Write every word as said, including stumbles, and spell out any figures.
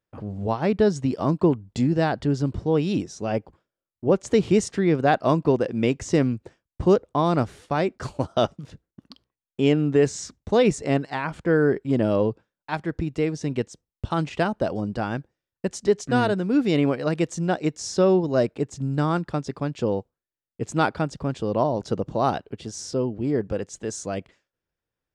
why does the uncle do that to his employees? Like, what's the history of that uncle that makes him put on a fight club in this place? And after, you know, after Pete Davidson gets punched out that one time, it's it's not mm. in the movie anymore. Like, it's not, it's so, like, it's non-consequential. It's not consequential at all to the plot, which is so weird, but it's this, like,